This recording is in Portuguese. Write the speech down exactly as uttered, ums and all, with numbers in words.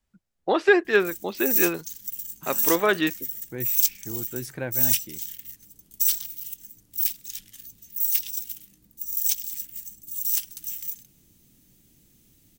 Com certeza, com certeza. Aprovadíssimo. Fechou, tô escrevendo aqui.